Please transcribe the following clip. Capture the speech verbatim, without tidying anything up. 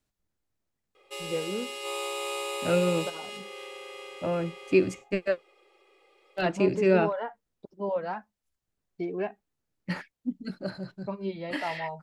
Dữ. Ừ. Rồi, chịu chưa? À, chịu tôi chưa? thua đó, tôi thua đó, chịu đó. Con gì vậy, tò mò.